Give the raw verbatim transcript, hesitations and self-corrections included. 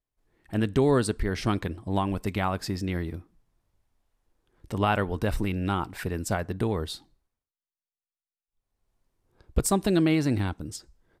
and the doors appear shrunken along with the galaxies near you. The latter will definitely not fit inside the doors. But something amazing happens.